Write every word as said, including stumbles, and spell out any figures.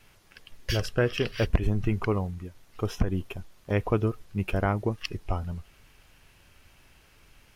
La specie è presente in Colombia, Costa Rica, Ecuador, Nicaragua e Panama.